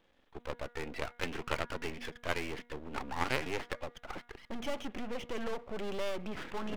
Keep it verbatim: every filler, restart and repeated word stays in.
Tot atenția, pentru că rata de infectare este una mare, este opt astăzi. În ceea ce privește locurile disponibile